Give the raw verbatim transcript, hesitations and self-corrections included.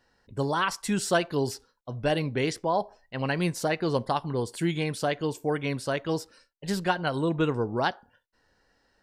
The last two cycles of betting baseball, and when I mean cycles, I'm talking about those three-game cycles, four-game cycles, I just gotten a little bit of a rut.